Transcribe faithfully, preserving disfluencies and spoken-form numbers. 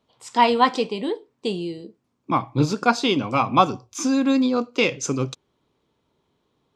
使い分けてるっていう。まあ難しいのが、まずツールによってその